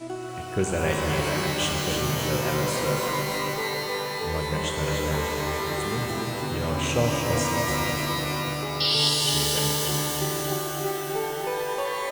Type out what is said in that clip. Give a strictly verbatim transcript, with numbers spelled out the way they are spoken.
Közel egy éve sikerült először nagymesterrel találkozni. Ugye a sav